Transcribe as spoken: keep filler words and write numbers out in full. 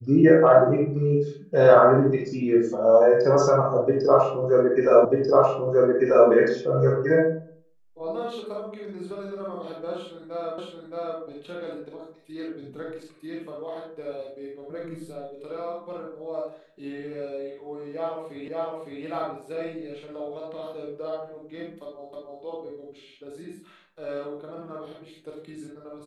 دي عجبتني. آه، عجبتني كتير. فانت مثلا حبيت تلعب شطرنج قبل كده، او حبيت تلعب شطرنج قبل كده، او لعبت شطرنج قبل كده؟ والله الشطرنج بالنسبة لي إن أنا ما بحبهاش لأنها بتشغل الدماغ كتير، بتركز كتير، فالواحد آه، بيبقى مركز آه، بطريقة أكبر إن هو ي- ويعرف يعرف يلعب إزاي، عشان لو غلطة واحدة يضيع منه الجيم، فالموضوع بيبقى مش لذيذ. آه، وكمان أنا ما بحبش التركيز، إن أنا